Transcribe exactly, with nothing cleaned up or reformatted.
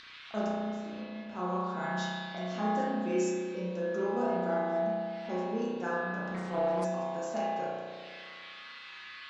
Ultimately, power crunch and heightened risk in the global environment have weighed down the performance of the sector.